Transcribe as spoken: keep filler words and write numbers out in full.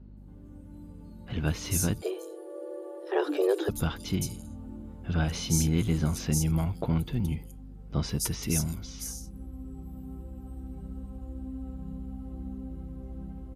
Elle va s'évader, alors qu'une autre partie va assimiler les enseignements contenus dans cette séance.